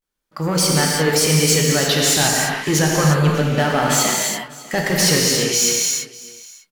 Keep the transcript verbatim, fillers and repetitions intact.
К восемь, а то и в семьдесят два часа, и закону не поддавался, как и все здесь.